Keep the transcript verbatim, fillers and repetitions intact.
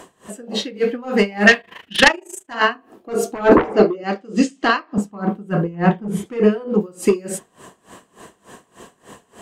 A Sanduicheria Primavera já está com as portas abertas, está com as portas abertas, esperando vocês